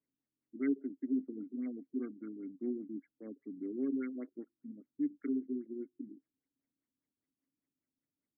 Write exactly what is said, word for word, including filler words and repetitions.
Proiectul sigur să ajungă la măsură de douăzeci și patru de ore, a fost estimativ treizeci de ore.